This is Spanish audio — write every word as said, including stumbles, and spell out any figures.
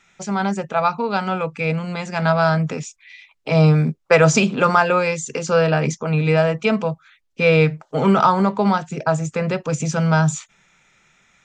semanas de trabajo gano lo que en un mes ganaba antes. Em, pero sí, lo malo es eso de la disponibilidad de tiempo, que uno- a uno como asi- asistente pues sí son más.